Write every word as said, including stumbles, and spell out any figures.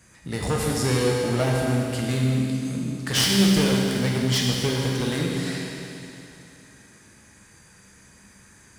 לאכוף את זה אולי אפילו עם כלים קשים יותר כנגד מי שמפר את הכללים.